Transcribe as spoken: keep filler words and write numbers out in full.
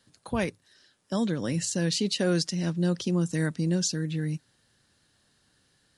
quite elderly, so she chose to have no chemotherapy, no surgery.